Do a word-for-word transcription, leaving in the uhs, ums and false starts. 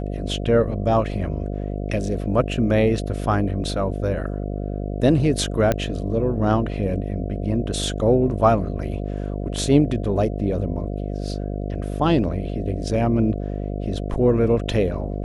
and stare about him, as if much amazed to find himself there. Then he'd scratch his little round head and begin to scold violently, which seemed to delight the other monkeys. And finally he'd examine his poor little tail,